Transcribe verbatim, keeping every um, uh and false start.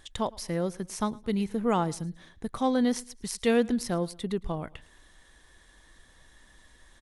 topsails had sunk beneath the horizon, the colonists bestirred themselves to depart.